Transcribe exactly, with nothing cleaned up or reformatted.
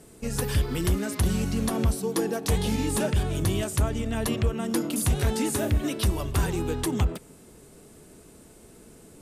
Milina speed mama so weda take it easy. Ini asali na lindo na nyuki msikatize. Nikiwa mbali we tuma